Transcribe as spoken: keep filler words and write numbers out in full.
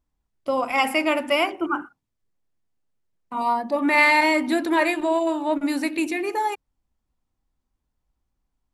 तो ऐसे करते हैं तुम। हाँ, तो मैं जो तुम्हारी वो वो म्यूजिक टीचर नहीं था।